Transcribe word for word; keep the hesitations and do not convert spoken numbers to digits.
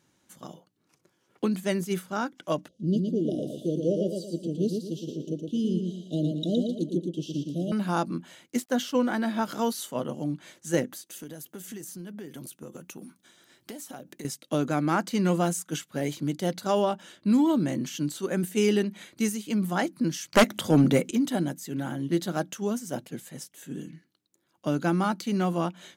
Frau. Und wenn sie fragt, ob Nikolai Fjodorows futuristische Utopien einen altägyptischen Kern haben, ist das schon eine Herausforderung, selbst für das beflissene Bildungsbürgertum. Deshalb ist Olga Martinowas Gespräch mit der Trauer nur Menschen zu empfehlen, die sich im weiten Spektrum der internationalen Literatur sattelfest fühlen. Olga Martinowa